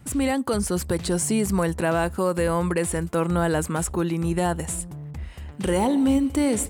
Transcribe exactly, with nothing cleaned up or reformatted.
miran con sospechosismo el trabajo de hombres en torno a las masculinidades. ¿Realmente está